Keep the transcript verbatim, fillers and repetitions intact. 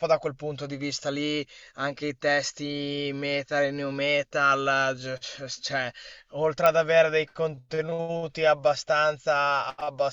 po' da quel punto di vista lì, anche i testi metal e new metal, gi- cioè, oltre ad avere dei contenuti abbastanza,